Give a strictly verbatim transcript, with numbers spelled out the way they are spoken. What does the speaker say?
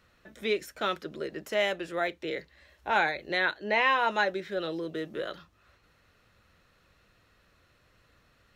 fixed comfortably. The tab is right there. All right, now, now I might be feeling a little bit better.